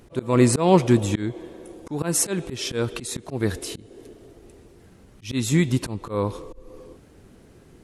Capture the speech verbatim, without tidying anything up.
devant les anges de Dieu pour un seul pécheur qui se convertit. Jésus dit encore :